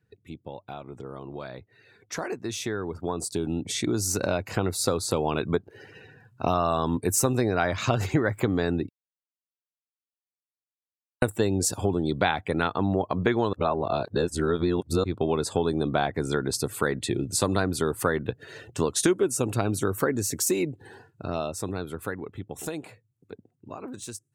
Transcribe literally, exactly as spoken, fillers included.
people out of their own way. Tried it this year with one student. She was uh, kind of so-so on it, but um, it's something that I highly recommend. That of things holding you back, and I'm a big one about as it reveals to people what is holding them back is they're just afraid to. Sometimes they're afraid to, to look stupid. Sometimes they're afraid to succeed. Uh, sometimes they're afraid what people think. But a lot of it's just